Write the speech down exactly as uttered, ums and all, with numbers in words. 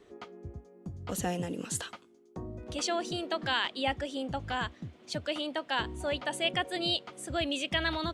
お世話になりました。化粧品とか医薬品とか食品とかそういった生活にすごい身近なもの